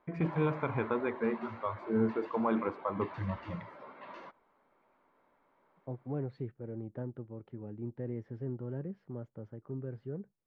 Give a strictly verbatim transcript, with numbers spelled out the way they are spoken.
Existen las tarjetas de crédito, entonces es como el respaldo que uno tiene. O, bueno, sí, pero ni tanto porque igual de intereses en dólares más tasa de conversión.